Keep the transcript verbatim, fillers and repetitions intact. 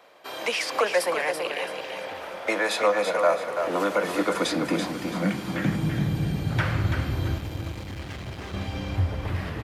Disculpe, señora. Pídeselo de verdad. No me pareció que fuese ti.